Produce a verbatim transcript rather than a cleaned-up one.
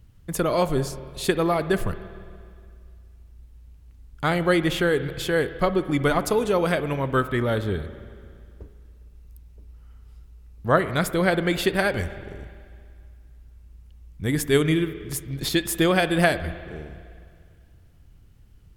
Into the office, shit a lot different. I ain't ready to share it, share it publicly, but I told y'all what happened on my birthday last year. Right? And I still had to make shit happen. Niggas still needed, shit still had to happen.